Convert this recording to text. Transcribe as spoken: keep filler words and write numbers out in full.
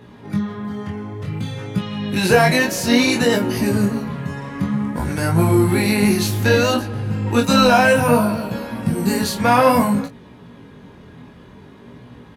'Cause I could see them hues, my memories filled with the light heart in this mountain.